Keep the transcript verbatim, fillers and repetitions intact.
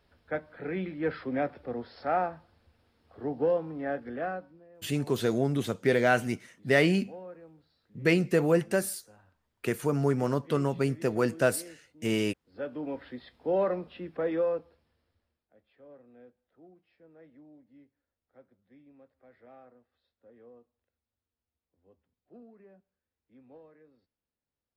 Как крылья шумят паруса, кругом неоглядная... Cinco segundos a Pierre Gasly. De ahí, veinte vueltas, que fue muy monótono, veinte vueltas... Eh... Задумавшись, кормчий поет, а черная туча на юге, как дым от пожаров встает. Вот буря и море...